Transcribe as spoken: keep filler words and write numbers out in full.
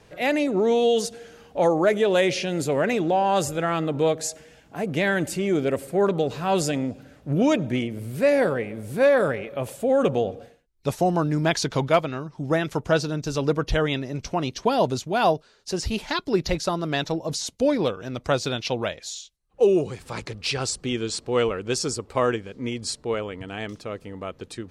Any rules or regulations or any laws that are on the books, I guarantee you that affordable housing would be very, very affordable. The former New Mexico governor, who ran for president as a libertarian in twenty twelve as well, says he happily takes on the mantle of spoiler in the presidential race. Oh, if I could just be the spoiler. This is a party that needs spoiling, and I am talking about the two